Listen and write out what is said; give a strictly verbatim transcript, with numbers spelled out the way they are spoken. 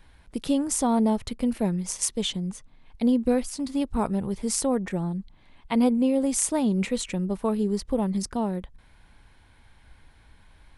The king saw enough to confirm his suspicions, and he burst into the apartment with his sword drawn, and had nearly slain Tristram before he was put on his guard.